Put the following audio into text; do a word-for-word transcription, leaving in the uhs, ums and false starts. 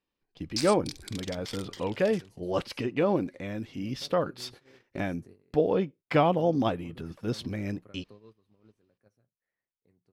keep you going. And the guy says, okay, let's get going. And he starts. And boy, God almighty, does this man eat.